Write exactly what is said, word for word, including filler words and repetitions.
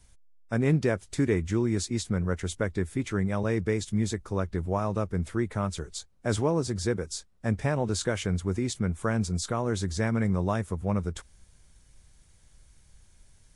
An in-depth two-day Julius Eastman retrospective featuring L A-based music collective Wild Up in three concerts, as well as exhibits, and panel discussions with Eastman friends and scholars examining the life of one of the